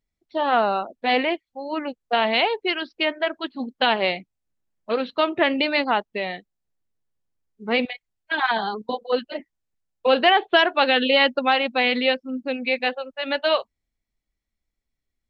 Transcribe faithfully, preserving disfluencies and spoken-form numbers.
अच्छा, पहले फूल उगता है फिर उसके अंदर कुछ उगता है और उसको हम ठंडी में खाते हैं। भाई मैं ना, वो बोलते बोलते ना, सर पकड़ लिया है तुम्हारी पहेलियां सुन सुन के, कसम से मैं तो।